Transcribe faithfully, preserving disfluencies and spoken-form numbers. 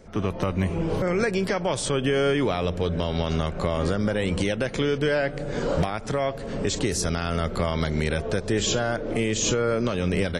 tudott adni? Leginkább az, hogy jó állapotban vannak az embereink, érdeklődőek, bátrak, és készen állnak a megmérettetésre, és nagyon érdekes